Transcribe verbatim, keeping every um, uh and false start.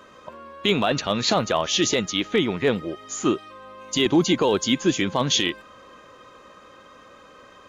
并完成上缴事项及费用任务。四、解读机构及咨询方式。